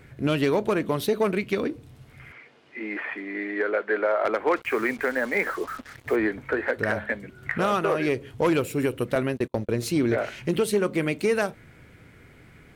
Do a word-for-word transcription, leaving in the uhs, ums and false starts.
¿No llegó por el consejo, Enrique, hoy? Y si a, la de la, a las ocho lo interné a mi hijo, estoy, estoy acá claro. en el... No, no, hoy, hoy lo suyo es totalmente comprensible. Claro. Entonces lo que me queda...